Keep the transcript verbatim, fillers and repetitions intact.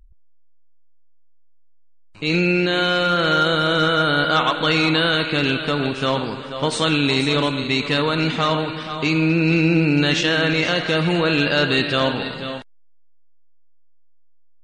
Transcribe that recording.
إنا أعطيناك الكوثر فصل لربك وانحر إن شانئك هو الأبتر.